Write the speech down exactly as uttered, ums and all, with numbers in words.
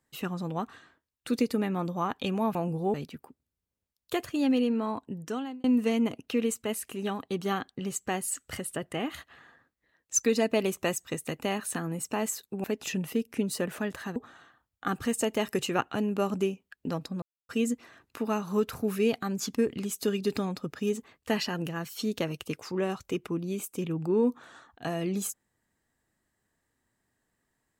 différents endroits. Tout est au même endroit et moi, en gros, et du coup. Quatrième élément, dans la même veine que l'espace client, eh bien, l'espace prestataire. Ce que j'appelle espace prestataire, c'est un espace où en fait je ne fais qu'une seule fois le travail. Un prestataire que tu vas onboarder dans ton entreprise pourra retrouver un petit peu l'historique de ton entreprise, ta charte graphique avec tes couleurs, tes polices, tes logos, euh, l'historique